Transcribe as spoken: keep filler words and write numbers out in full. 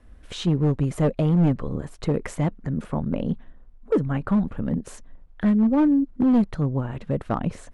if she will be so amiable as to accept them from me, with my compliments, and one little word of advice.